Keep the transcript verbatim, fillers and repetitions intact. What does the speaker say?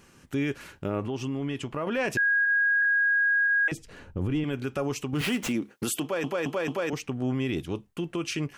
Ты должен уметь управлять. Есть время для того, чтобы жить, и наступает, наступает, наступает, чтобы умереть. Вот тут очень